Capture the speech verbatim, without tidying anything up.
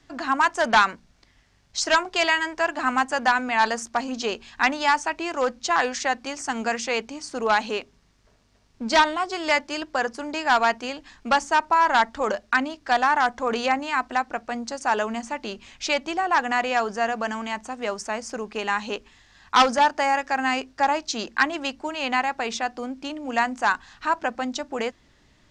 घामाचं दाम. श्रम केल्यानंतर घामाचं दाम मिळालंच पाहिजे आणि यासाठी रोजच्या आयुष्यातील संघर्ष येथे सुरू आहे. जालना जिल्ह्यातील परचुंडी गावातील बसापा राठोड आणि कला राठोड यांनी आपला प्रपंच चालवण्यासाठी शेतीला लागणारी अवजारं बनवण्याचा व्यवसाय सुरू केला आहे. अवजार तयार करायची आणि विकून येणाऱ्या पैशातून तीन मुलांचा हा प्रपंच पुढे